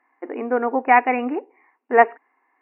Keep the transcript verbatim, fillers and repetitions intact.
तो इन दोनों को क्या करेंगे, प्लस